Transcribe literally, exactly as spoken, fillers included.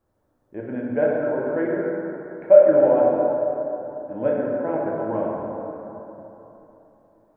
If an investor or trader, cut your losses and let your profits run.